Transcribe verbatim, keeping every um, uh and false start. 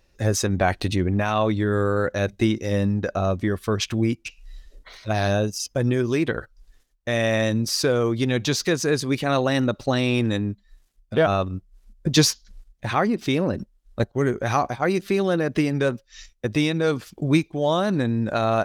has impacted you. And now you're at the end of your first week as a new leader. And so, you know, just as, as we kind of land the plane and yeah. um, just how are you feeling? Like, what? How how are you feeling at the end of at the end of week one, and uh,